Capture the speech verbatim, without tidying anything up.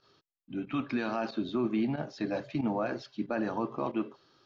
De toutes les races ovines, c'est la finnoise qui bat les records de prix.